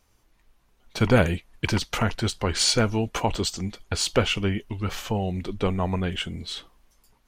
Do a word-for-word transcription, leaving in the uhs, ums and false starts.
Today, it is practiced by several Protestant, especially Reformed denominations.